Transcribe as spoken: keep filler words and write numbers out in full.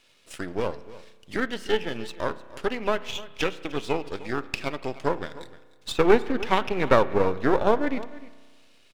free will. Your decisions are pretty much just the result of your chemical programming. So if you're talking about will, you're already